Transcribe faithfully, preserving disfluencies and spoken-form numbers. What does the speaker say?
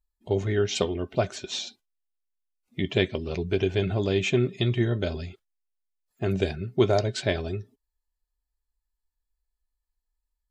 over your solar plexus. You take a little bit of inhalation into your belly, and then, without exhaling,